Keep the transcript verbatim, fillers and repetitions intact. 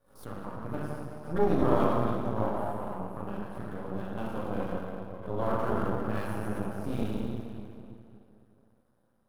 circle. And that's really where I want to draw from, from that material, and that's what the, the larger masses that I'm seeing